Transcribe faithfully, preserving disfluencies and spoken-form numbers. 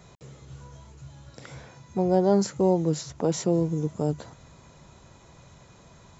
магаданская область поселок дукат